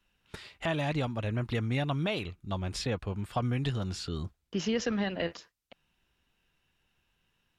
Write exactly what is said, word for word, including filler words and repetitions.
Her lærer de om, hvordan man bliver mere normal, når man ser på dem fra myndighedernes side. De siger simpelthen, at